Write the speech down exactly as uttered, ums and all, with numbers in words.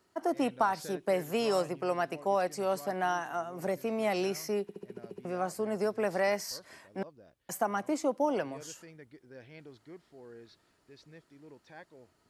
ότι υπάρχει πεδίο διπλωματικό έτσι ώστε να βρεθεί μια λύση, να βιβαστούν οι δύο πλευρές, να σταματήσει ο πόλεμος.